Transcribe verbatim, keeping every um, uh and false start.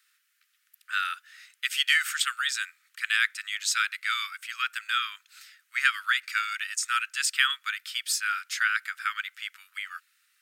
Uh, if you do, for some reason, connect and you decide to go, if you let them know, we have a rate code. It's not a discount, but it keeps uh, track of how many people we were